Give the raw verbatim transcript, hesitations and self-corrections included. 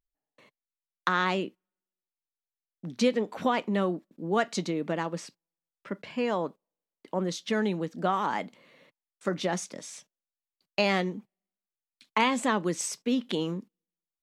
I didn't quite know what to do, but I was propelled on this journey with God for justice. And as I was speaking,